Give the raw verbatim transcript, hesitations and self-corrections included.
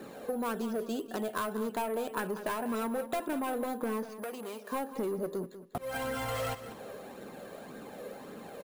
માંડી હતી અને આગને કારણે આ વિસ્તારમાં મોટા પ્રમાણમાં ઘાસ બળીને ખાખ થયું હતું।